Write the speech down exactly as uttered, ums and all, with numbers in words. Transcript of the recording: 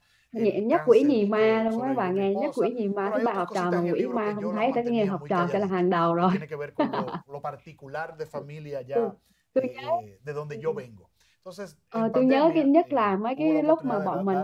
Nhạc nhắc quỷ nhì ma luôn á, bà nghe nhắc quỷ nhì ma, thứ ba học trò mà quỷ ma không thấy, tới nghe học trò sẽ là hàng đầu rồi. Tiene que ver con lo, lo particular de familia ya eh, de donde yo vengo. Entonces, ờ, tôi nhớ cái nhất là mấy cái lúc mà bọn mình